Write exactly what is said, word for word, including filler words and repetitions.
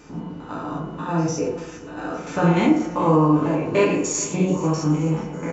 uh, how is it, uh, ferment or like eggs milk or something like that.